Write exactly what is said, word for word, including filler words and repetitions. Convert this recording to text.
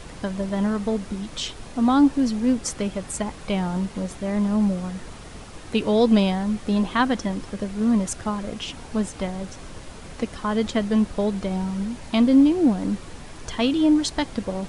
of the venerable beech, among whose roots they had sat down, was there no more. The old man, the inhabitant of the ruinous cottage, was dead. The cottage had been pulled down, and a new one, tidy and respectable,